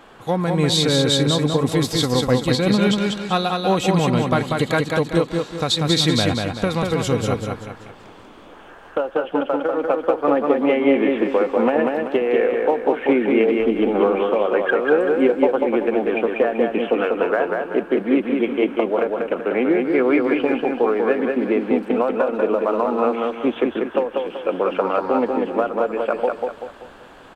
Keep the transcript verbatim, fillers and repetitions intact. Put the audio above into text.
Επόμενης Συνόδου Κορυφής της Ευρωπαϊκής Ένωσης, αλλά όχι μόνο, υπάρχει και κάτι το οποίο θα συμβεί σήμερα. Πες μας περισσότερα. Θα σας μεταφέρω ταυτόχρονα και μια είδηση που έχουμε και όπως ήδη έχει γίνει γνωστό, Αλέξανδρε, η απόφαση για την Σοφιανίκη στον Ερντογάν επιβλήθηκε και υπαγορεύτηκε από τον ίδιο και ο ίδιος είναι που κοροϊδεύει τη διεθνή κοινότητα αντιλαμβανόμενος τις επιπτώσεις, θα μπορούσαμε να πούμε, τις βάρβαρες απόφασης.